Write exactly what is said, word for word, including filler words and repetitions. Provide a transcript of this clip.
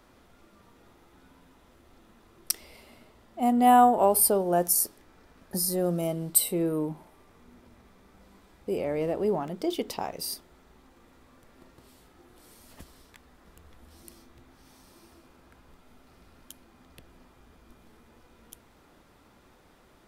And now also let's zoom into the area that we want to digitize.